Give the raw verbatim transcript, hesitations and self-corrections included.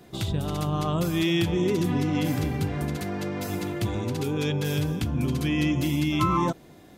ශාවෙවෙලි